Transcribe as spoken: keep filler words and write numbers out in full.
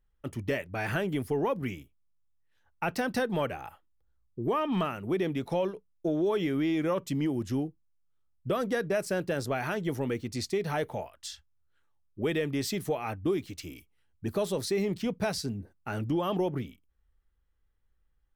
to death by hanging for robbery. Attempted murder. One man wey dem dey call Owoyewe Rotimi Ojo don get death sentence by hanging from Ekiti State High Court, wey dem dey sit for Ado Ekiti because of say him kill person and do armed robbery.